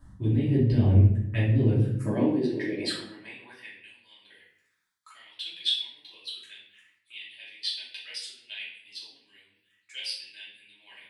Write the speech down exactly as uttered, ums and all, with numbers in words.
When they had done, and Lilith, for all his entreaties, would remain with him no longer, Carl took his former clothes with him, and, having spent the rest of the night in his old room, dressed in them in the morning.